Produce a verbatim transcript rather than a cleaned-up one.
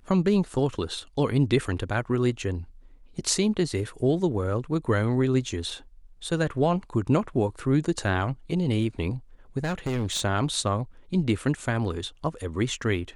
from being thoughtless or indifferent about religion. It seemed as if all the world were growing religious, so that one could not walk through the town in an evening without hearing psalms sung in different families of every street.